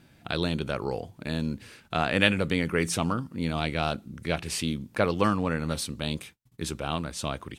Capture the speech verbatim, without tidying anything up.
I landed that role, and uh, it ended up being a great summer. You know, I got got to see, got to learn what an investment bank is about. I saw equity